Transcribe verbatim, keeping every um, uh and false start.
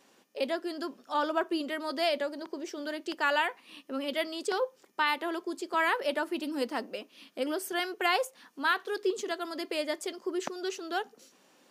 এটাও কিন্তু all over প্রিন্টের মধ্যে, এটাও কিন্তু খুবই সুন্দর একটি কালার এবং এটার নিচেও পায়াটা হলো কুচি করা, এটাও ফিটিং হয়ে থাকবে। এগুলো সেম প্রাইস মাত্র তিনশো টাকার মধ্যে পেয়ে যাচ্ছেন, খুবই সুন্দর সুন্দর